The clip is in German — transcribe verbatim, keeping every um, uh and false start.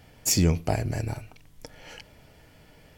Beziehung bei Männern.